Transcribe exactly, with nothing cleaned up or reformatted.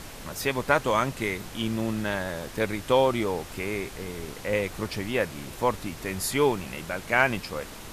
ma si è votato anche in un eh, territorio che eh, è crocevia di forti tensioni nei Balcani, cioè